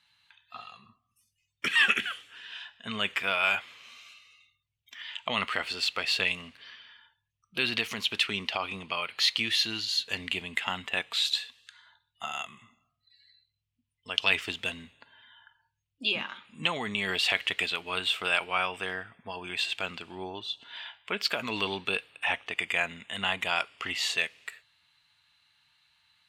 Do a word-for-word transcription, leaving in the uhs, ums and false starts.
Um, and like, uh, I want to preface this by saying there's a difference between talking about excuses and giving context. Um, like life has been yeah nowhere near as hectic as it was for that while there while we suspended the rules, but it's gotten a little bit hectic again, and I got pretty sick